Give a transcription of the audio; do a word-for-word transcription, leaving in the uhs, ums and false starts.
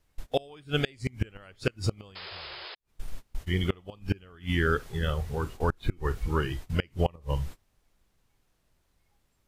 Always an amazing dinner. I've said this a million times. You're going to go to one dinner a year, you know, or or two or three. Make one of them.